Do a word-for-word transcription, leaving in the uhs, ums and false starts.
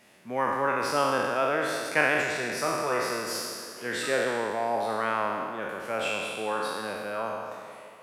more important to some than to others. It's kind of interesting. In some places, their schedule revolves around, you know, professional sports, N F L.